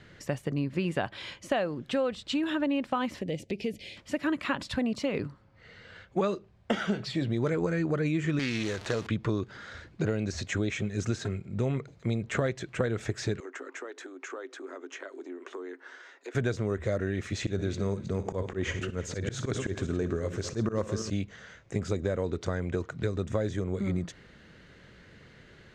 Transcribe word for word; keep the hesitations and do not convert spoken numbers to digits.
That's the new visa. So, George, do you have any advice for this? Because it's a kind of catch twenty-two. Well, excuse me. What I what I what I usually uh, tell people that are in this situation is, listen, don't. I mean, try to try to fix it, or try try to try to have a chat with your employer. If it doesn't work out, or if you see that there's no no cooperation from that side, just go straight to the Labour Office. Labour Office see things like that all the time. They'll they'll advise you on what mm. you need to.